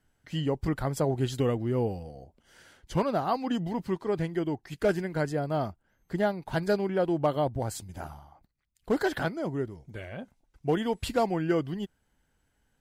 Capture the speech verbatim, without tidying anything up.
귀 옆을 감싸고 계시더라고요. 저는 아무리 무릎을 끌어당겨도 귀까지는 가지 않아 그냥 관자놀이라도 막아보았습니다. 거기까지 갔네요, 그래도. 네. 머리로 피가 몰려 눈이